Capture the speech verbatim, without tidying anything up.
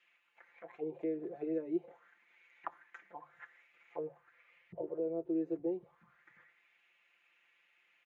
A gente quer ver aí. Ó, ó, ó, o problema da natureza bem